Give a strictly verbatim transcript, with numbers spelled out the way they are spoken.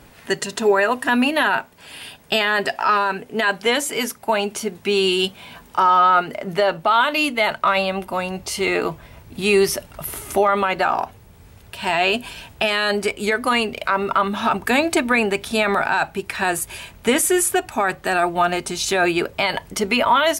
the tutorial coming up. And um, now this is going to be um, the body that I am going to use for my doll. Okay, and you're going, I'm, I'm, I'm going to bring the camera up because this is the part that I wanted to show you. And to be honest,